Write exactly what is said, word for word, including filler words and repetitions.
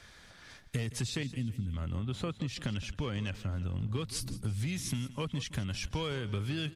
Es steht in von dem anderen. Das hat nicht keine Spur in der Veränderung. Gottes Wissen hat nicht keine Spur bewirkt